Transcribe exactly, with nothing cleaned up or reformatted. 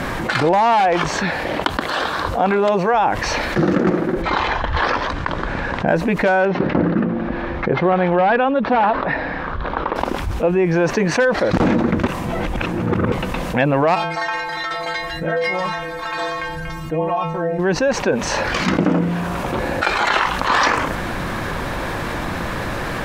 glides under those rocks. That's because it's running right on the top of the existing surface. And the rocks, therefore, don't offer any resistance.